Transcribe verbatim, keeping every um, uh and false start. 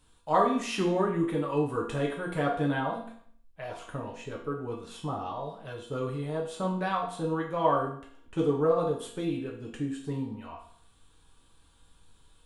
"Are you sure you can overtake her, Captain Alec?" asked Colonel Shepard with a smile, as though he had some doubts in regard to the relative speed of the two steam yachts.